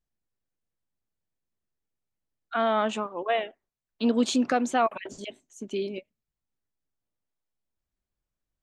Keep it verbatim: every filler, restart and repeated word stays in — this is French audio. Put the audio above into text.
Un, genre, ouais, une routine comme ça, on va dire. C'était...